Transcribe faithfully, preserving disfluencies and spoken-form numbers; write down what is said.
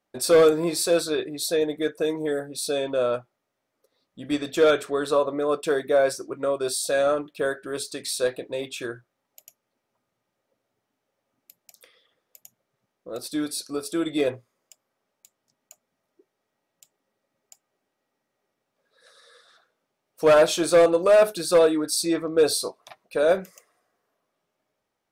And so and he says it, he's saying a good thing here. He's saying, uh, you be the judge. Where's all the military guys that would know this sound characteristic second nature? Let's do it. Let's do it again. Flashes on the left is all you would see of a missile. Okay.